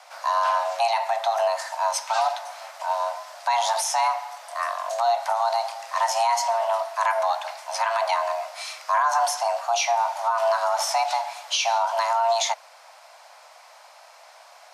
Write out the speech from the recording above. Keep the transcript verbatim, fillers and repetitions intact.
біля культурних споруд, перш за все, будуть проводити роз'яснювальну роботу з громадянами. Разом з тим, хочу вам наголосити, що найголовніше